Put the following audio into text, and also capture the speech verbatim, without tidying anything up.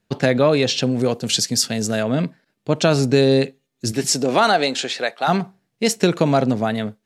Do tego jeszcze mówię o tym wszystkim swoim znajomym, podczas gdy zdecydowana większość reklam jest tylko marnowaniem